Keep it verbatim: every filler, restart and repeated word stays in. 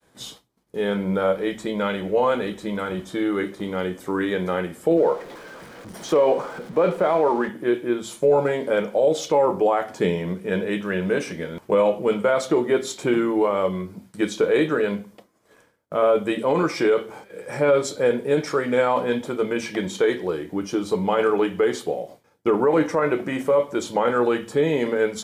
in uh, eighteen ninety-one, eighteen ninety-two, eighteen ninety-three, and ninety-four. So Bud Fowler re- is forming an all-star black team in Adrian, Michigan. Well, when Vasco gets to um, gets to Adrian, uh, the ownership has an entry now into the Michigan State League, which is a minor league baseball. They're really trying to beef up this minor league team, and